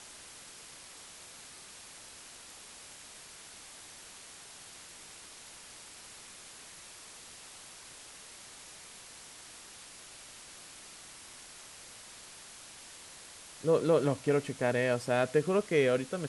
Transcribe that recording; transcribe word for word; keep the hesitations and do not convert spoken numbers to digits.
Lo, lo, lo quiero checar, eh. O sea, te juro que ahorita me